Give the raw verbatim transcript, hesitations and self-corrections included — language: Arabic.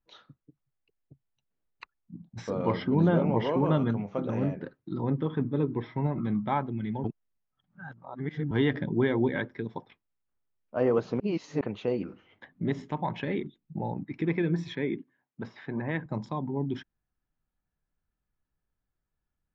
بس فبالنسبه لي برشلونة برشلونة الموضوع كان من مفاجاه لو انت يعني. لو انت واخد بالك برشلونة من بعد ما نيمار يعني مش هي كان وقع وقعت كده فترة. ايوه بس ميسي كان شايل. ميسي طبعا شايل، ما هو كده كده ميسي شايل، بس في النهاية كان صعب برضه.